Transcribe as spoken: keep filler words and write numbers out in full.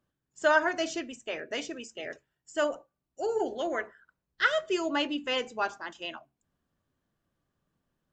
So I heard they should be scared. They should be scared. So, oh, Lord, I feel maybe feds watch my channel.